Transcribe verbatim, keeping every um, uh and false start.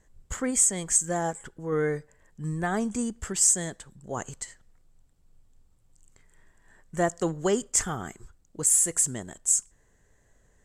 precincts that were ninety percent white, that the wait time was six minutes.